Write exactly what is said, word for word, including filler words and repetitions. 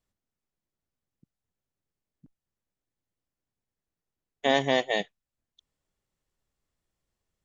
হ্যাঁ, হ্যাঁ, হ্যাঁ।